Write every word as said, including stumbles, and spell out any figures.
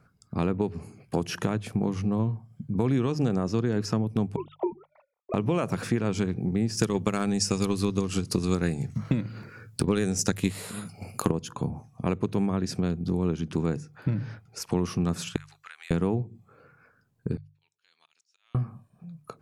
alebo počkať možno. Boli rôzne názory aj v samotnom Poľsku. Ale bola tá chvíľa, že minister obrany sa rozhodol, že to zverejní. Hm. To bol jeden z takých kročkov. Ale potom mali sme dôležitú vec. Hm. Spoločnú návštevu premiérov